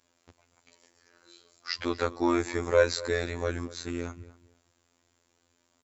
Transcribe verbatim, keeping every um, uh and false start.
Что такое февральская революция?